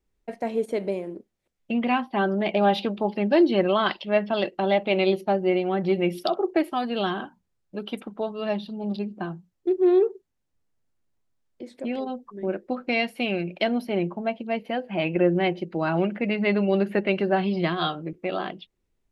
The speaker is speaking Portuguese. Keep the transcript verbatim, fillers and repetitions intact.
deve estar recebendo. Engraçado, né? Eu acho que o povo tem tanto dinheiro lá que vai valer valer a pena eles fazerem uma Disney só pro pessoal de lá do que pro povo do resto do mundo visitar. Uhum, isso que eu Que penso também. loucura. Porque, assim, eu não sei nem como é que vai ser as regras, né? Tipo, a única Disney do mundo que você tem que usar hijab, sei lá. Tipo.